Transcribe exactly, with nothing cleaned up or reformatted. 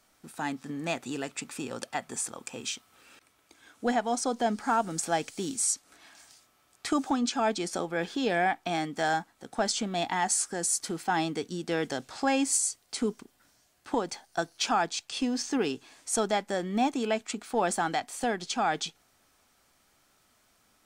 We find the net electric field at this location. We have also done problems like these. Two-point charges over here, and uh, the question may ask us to find either the place to put a charge Q three so that the net electric force on that third charge